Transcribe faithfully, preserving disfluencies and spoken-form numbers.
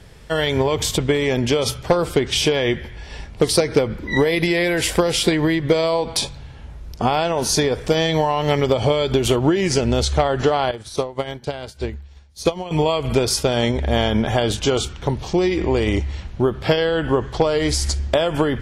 Looks to be in just perfect shape. Looks like the radiator's freshly rebuilt. I don't see a thing wrong under the hood. There's a reason this car drives so fantastic. Someone loved this thing and has just completely repaired, replaced every